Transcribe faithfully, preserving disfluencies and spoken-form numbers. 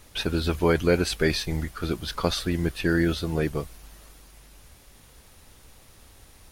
set as avoid letter spacing because it was costly materials and labor.